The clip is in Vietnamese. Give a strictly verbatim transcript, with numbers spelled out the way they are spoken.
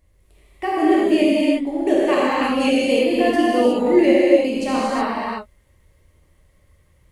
Các huấn luyện viên cũng được tạo điều kiện để nâng cao trình độ huấn luyện, tuyển chọn đào tạo.